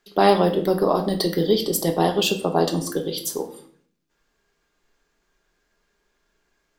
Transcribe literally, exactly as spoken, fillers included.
Bayreuth übergeordnete Gericht ist der Bayerische Verwaltungsgerichtshof.